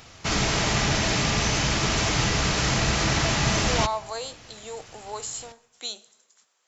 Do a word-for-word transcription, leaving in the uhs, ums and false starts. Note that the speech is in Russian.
хуавей ю восемь пи